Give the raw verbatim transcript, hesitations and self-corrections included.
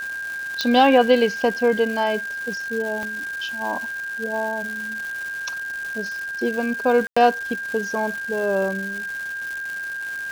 J'aime bien regarder les Saturday Night aussi, euh, genre, il y a euh, Stephen Colbert qui présente le,